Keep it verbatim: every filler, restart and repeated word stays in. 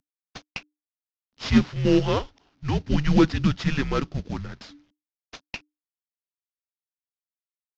Chef Moha nopuonjowa tedo chele mar coconut.